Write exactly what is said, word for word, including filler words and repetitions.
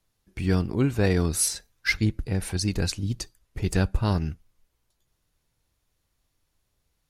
Björn Ulvaeus schrieb er für sie das Lied "Peter Pan".